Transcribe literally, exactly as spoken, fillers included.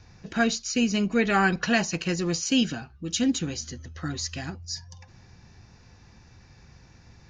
The post-season Gridiron Classic as a receiver, which interested the Pro Scouts.